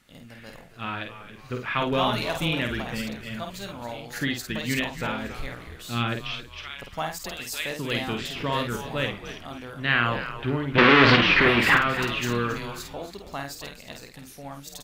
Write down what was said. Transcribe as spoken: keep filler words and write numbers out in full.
in the middle. Uh, the, how well I'm seeing everything and increase the unit size. Uh, the plastic is fed down those stronger plays. Now, during the losing streak, how does your hold the plastic as it conforms to